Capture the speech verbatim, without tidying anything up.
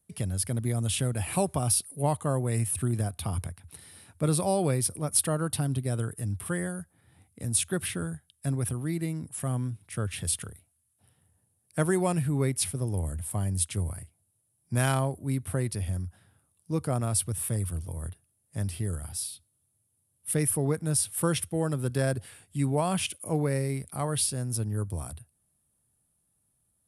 is going to be on the show to help us walk our way through that topic. But as always, let's start our time together in prayer, in Scripture, and with a reading from church history. Everyone who waits for the Lord finds joy. Now we pray to him, look on us with favor, Lord, and hear us. Faithful witness, firstborn of the dead, you washed away our sins in your blood.